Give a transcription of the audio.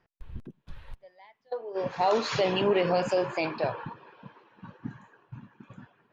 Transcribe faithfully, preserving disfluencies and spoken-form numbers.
The latter will house the new rehearsal center.